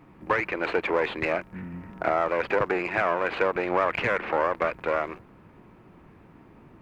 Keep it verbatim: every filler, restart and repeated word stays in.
break in the situation yet. Mm. Uh, they're still being held, they're still being well cared for, but um,